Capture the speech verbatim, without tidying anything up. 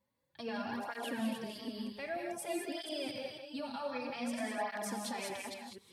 Ayun, unfortunately. Pero certainly, yung awareness around sa child